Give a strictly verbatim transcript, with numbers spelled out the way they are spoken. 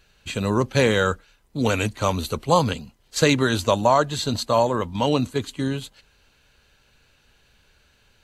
or repair when it comes to plumbing. Sabre is the largest installer of Moen fixtures